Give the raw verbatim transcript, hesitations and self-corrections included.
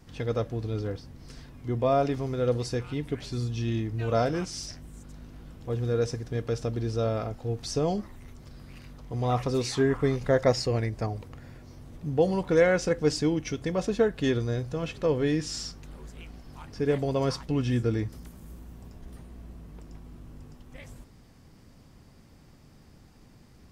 Tinha catapulta no exército. Bilbali, vamos melhorar você aqui, porque eu preciso de muralhas. Pode melhorar essa aqui também para estabilizar a corrupção. Vamos lá fazer o cerco em Carcassonne, então. Bomba nuclear, será que vai ser útil? Tem bastante arqueiro, né? Então acho que talvez seria bom dar uma explodida ali.